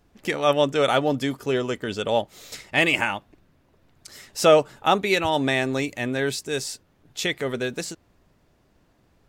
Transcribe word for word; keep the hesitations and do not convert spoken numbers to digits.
I won't do it. I won't do clear liquors at all. Anyhow, so I'm being all manly, and there's this chick over there. This is